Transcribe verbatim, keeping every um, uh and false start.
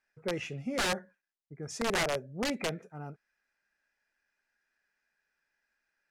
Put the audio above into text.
location here, you can see that it weakened and then